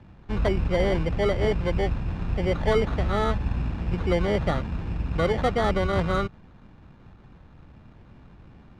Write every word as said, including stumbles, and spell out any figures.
צריך להישאר בכל עת ובית ובכל שעה בשלמות. ברוך אתה אדוני